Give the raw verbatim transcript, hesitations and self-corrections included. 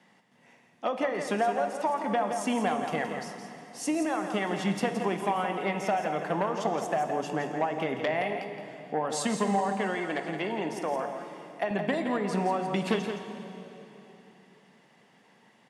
Okay, so now let's talk about C-mount cameras. C-mount cameras you typically find inside of a commercial establishment like a bank or a supermarket or even a convenience store. And the big reason was because